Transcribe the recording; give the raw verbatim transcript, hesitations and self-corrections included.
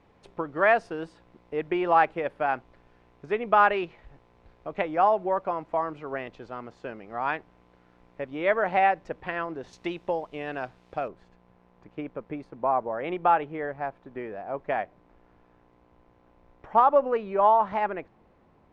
progresses, it'd be like if, uh, does anybody, okay, y'all work on farms or ranches, I'm assuming, right? Have you ever had to pound a steeple in a post to keep a piece of barbed wire? Anybody here have to do that? Okay. Probably you all haven't